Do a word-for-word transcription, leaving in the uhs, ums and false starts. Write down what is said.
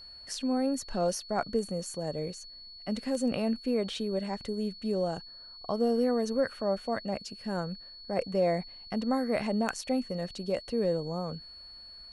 Next morning's post brought business letters, and Cousin Ann feared she would have to leave Beulah, although there was work for a fortnight to come, right there, and Margaret had not strength enough to get through it alone.